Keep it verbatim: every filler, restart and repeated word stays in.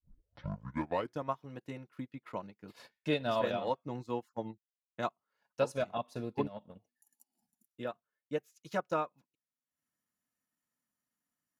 Können wir weitermachen mit den Creepy Chronicles. Das Genau, wäre in ja. Ordnung so vom ja, Das wäre okay. absolut in Und Ordnung. ja, jetzt ich habe da